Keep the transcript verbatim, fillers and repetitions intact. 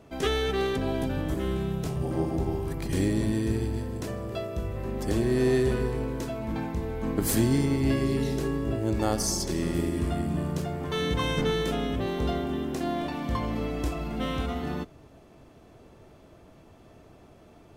Porque te vi nascer,